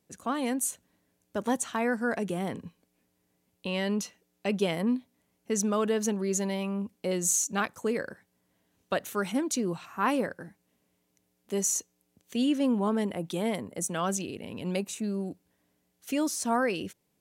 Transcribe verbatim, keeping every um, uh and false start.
as clients, but let's hire her again. And again, his motives and reasoning is not clear. But for him to hire this thieving woman again is nauseating and makes you feel sorry